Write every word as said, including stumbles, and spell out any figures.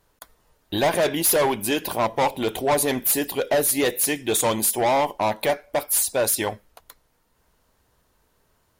L'Arabie saoudite remporte le troisième titre asiatique de son histoire en quatre participations.